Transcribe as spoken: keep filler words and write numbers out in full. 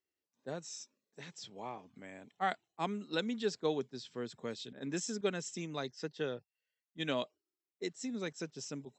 That's that's wild, man. All right, um, let me just go with this first question, and this is gonna seem like such a, you know, it seems like such a simple